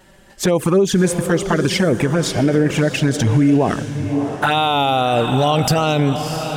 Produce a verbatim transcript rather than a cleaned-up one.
So for those who missed the first part of the show, give us another introduction as to who you are. Uh, long time